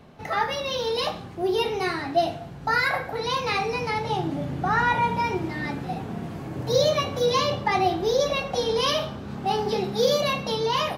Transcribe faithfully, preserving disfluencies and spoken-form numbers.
கவிதையிலே உயிர்நாதே, பாருக்குள்ளே நல்ல நாடு என்று பாரத நாடு. தீரத்திலே படை வீரத்திலே நெஞ்சில் ஈரத்திலே